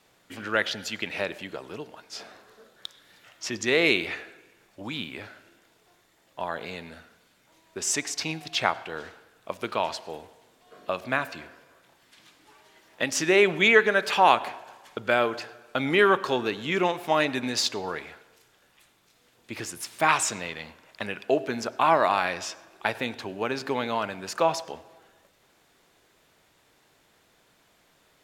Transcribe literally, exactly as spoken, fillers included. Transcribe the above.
different directions you can head if you've got little ones. Today, we are in the sixteenth chapter of the Gospel of Matthew. And today we are going to talk about a miracle that you don't find in this story because it's fascinating and it opens our eyes, I think, to what is going on in this gospel.